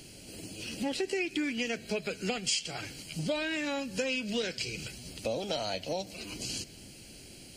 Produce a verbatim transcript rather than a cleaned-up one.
What are they doing in a pub at lunchtime? Why aren't they working? Bon idle.